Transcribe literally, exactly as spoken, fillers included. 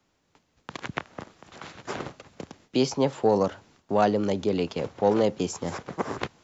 песня voler валим на гелике полная песня